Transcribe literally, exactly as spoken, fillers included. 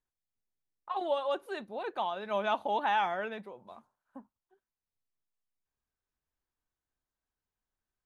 啊，我我自己不会搞那种像红孩儿那种吗？